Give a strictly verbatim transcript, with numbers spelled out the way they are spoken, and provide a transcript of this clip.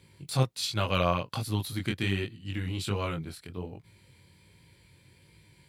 察知しながら活動を続けている印象があるんですけど、